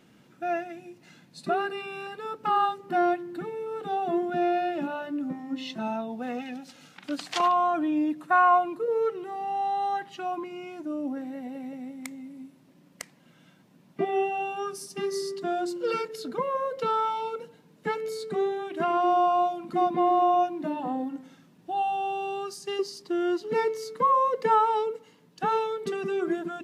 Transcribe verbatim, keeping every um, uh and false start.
Studying about that good old way, and who shall wear the starry crown? Good Lord, show me the way. Oh, sisters, let's go down, let's go down, come on down. Oh, sisters, let's go down, down to the river.